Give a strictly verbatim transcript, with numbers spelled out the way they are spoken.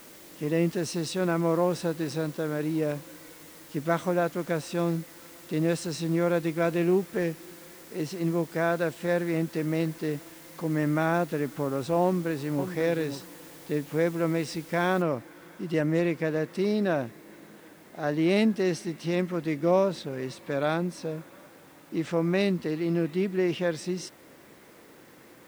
Que la intercesión amorosa de Santa María, que bajo la advocación de Nuestra Señora de Guadalupe es invocada fervientemente como madre por los hombres y mujeres del pueblo mexicano y de América Latina, aliente este tiempo de gozo y esperanza y fomente el inudible ejercicio